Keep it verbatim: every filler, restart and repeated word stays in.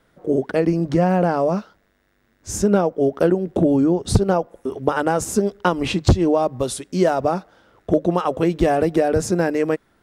ƙoƙarin gyarawa, suna ƙoƙarin koyo, suna ma'ana sun amshi cewa ba su iya ba ko kuma akwai gyare-gyare suna neman